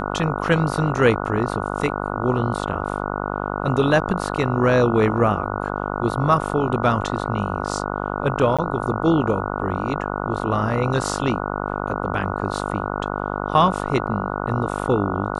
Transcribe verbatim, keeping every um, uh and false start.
in crimson draperies of thick woolen stuff, and the leopard-skin railway rug was muffled about his knees. A dog of the bulldog breed was lying asleep at the banker's feet, half hidden in the folds